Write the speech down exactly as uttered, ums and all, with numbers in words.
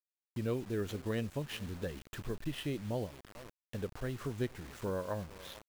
You know, there is a grand function today to propitiate Moloch and to pray for victory for our armies.